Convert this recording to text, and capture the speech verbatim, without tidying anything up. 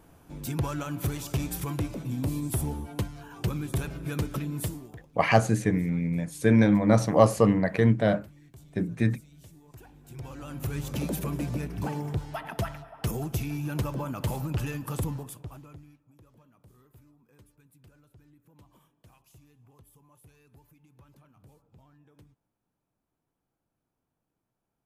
وحاسس ان السن المناسب اصلا انك انت تبتدي